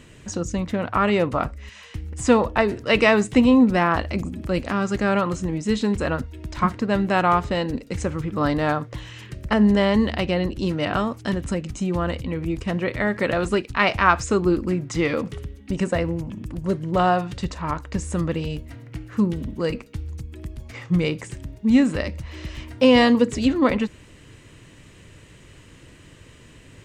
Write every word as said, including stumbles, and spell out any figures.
listening to an audiobook. So I like I was thinking that like I was like, oh, I don't listen to musicians. I don't talk to them that often, except for people I know. And then I get an email and it's like, do you want to interview Kendra Erickwit? I was like, I absolutely do, because I would love to talk to somebody who like makes music. And what's even more interesting